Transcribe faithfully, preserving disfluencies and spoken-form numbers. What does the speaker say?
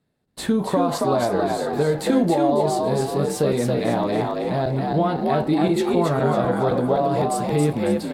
two crossed ladders. There are two walls, as let's say in an alley, and one at the each corner of where the wall hits the pavement